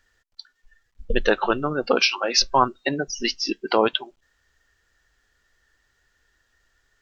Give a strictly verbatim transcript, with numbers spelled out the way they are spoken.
Mit der Gründung der Deutschen Reichsbahn änderte sich diese Bedeutung.